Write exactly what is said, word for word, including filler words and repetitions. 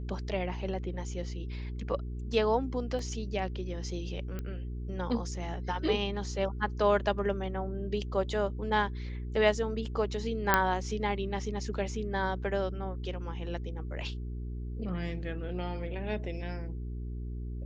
postre era gelatina sí o sí. Tipo, llegó un punto sí ya que yo sí dije, "Mm, mm, no, o sea, dame, no sé, una torta, por lo menos un bizcocho, una, te voy a hacer un bizcocho sin nada, sin harina, sin azúcar, sin nada, pero no quiero más gelatina por ahí". No entiendo, no, a mí la gelatina